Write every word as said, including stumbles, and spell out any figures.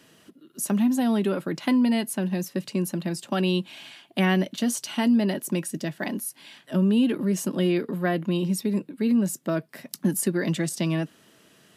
Sometimes I only do it for ten minutes, sometimes fifteen, sometimes twenty, and just ten minutes makes a difference. Omid recently read me, he's reading reading this book that's super interesting, and